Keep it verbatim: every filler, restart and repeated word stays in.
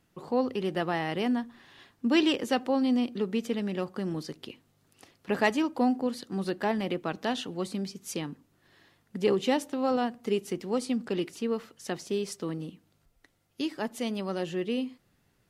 Холл и ледовая арена были заполнены любителями легкой музыки. Проходил конкурс «Музыкальный репортаж восемьдесят семь», где участвовало тридцать восемь коллективов со всей Эстонии. Их оценивало жюри